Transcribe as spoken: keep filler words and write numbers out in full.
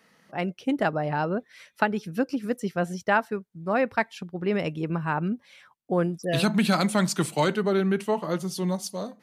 ein Kind dabei habe. Fand ich wirklich witzig, was sich da für neue praktische Probleme ergeben haben. Und, äh, ich habe mich ja anfangs gefreut über den Mittwoch, als es so nass war.